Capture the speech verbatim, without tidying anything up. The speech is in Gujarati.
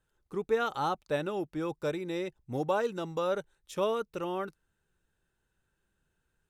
કૃપયા આપ તેનો ઉપયોગ કરીને મોબાઈલ નંબર છ ત્રણ